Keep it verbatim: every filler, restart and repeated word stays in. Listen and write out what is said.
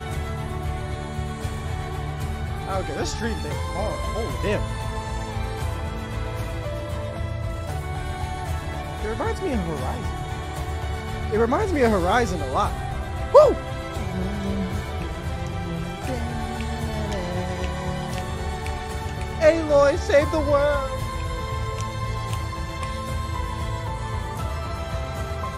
Okay, this street thing hard. Holy damn. It reminds me of Horizon. It reminds me of Horizon a lot. Woo! Aloy, save the world!